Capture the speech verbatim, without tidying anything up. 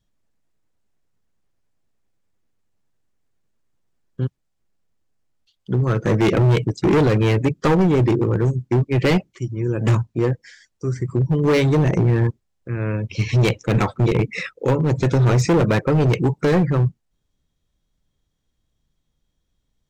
Ừm, đúng rồi, tại vì âm nhạc thì chủ yếu là nghe tiết tấu với giai điệu mà, đúng hông? Kiểu nghe Rap thì như là đọc vậy á, tôi thì cũng không quen với lại, ờ, ờ, nghe nhạc và đọc như vậy. Ủa, mà cho tôi hỏi xíu là bà có nghe nhạc quốc tế hay không?